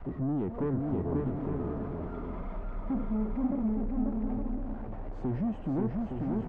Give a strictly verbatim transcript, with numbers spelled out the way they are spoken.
Ni école qui école. C'est juste, juste, juste.